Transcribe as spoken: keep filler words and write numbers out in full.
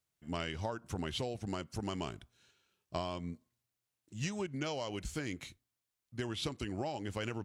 my heart, from my soul, from my from my mind. Um, you would know, I would think, there was something wrong if I never